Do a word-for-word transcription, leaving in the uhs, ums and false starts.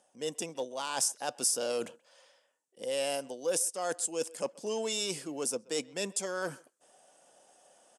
minting the last episode. And the list starts with Kaplooey, who was a big minter.